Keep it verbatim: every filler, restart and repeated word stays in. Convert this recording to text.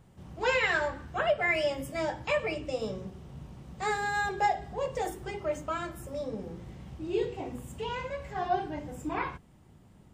Wow, librarians know everything. Um, but what does quick response mean? You can scan the code with a smart